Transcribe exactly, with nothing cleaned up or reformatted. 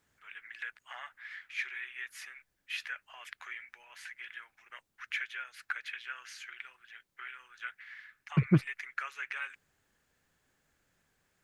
Böyle millet aha şuraya geçsin işte altcoin boğası geliyor buradan uçacağız kaçacağız şöyle olacak böyle olacak. Tam milletin gaza geldi.